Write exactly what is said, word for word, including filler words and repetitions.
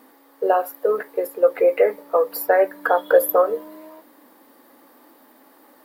Lastur is located outside Carcassonne.